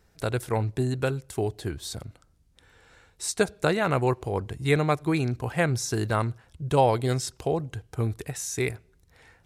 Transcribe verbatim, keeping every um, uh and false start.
från Bibel tvåtusen. Stötta gärna vår podd genom att gå in på hemsidan dagenspodd punkt se.